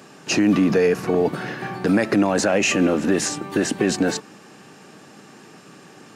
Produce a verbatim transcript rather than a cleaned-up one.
Opportunity there for the mechanisation of this, this business.